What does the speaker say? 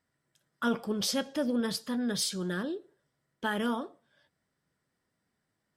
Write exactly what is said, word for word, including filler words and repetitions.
El concepte d'un estat nacional, però.